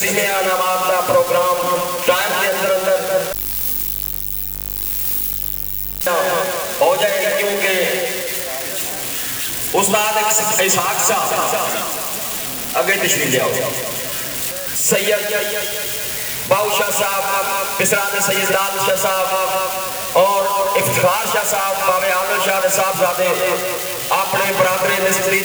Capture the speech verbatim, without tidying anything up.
नाम का programme time के अंदर अंदर हो जाए, क्योंकि उस्ताद इसाक साहब आगे तशरीफ ले आओ, सैयद बादशाह साहब, पिसरान सैयद दादशाह साहब और इफ्तिखार शाह साहब, बाबे आदल शाह साहब साहब अपने बरादरी नस्ली